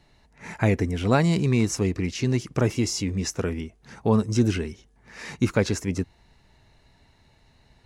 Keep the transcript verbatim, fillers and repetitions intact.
А это нежелание имеет своей причиной профессию мистера Ви. Он диджей. И в качестве диджея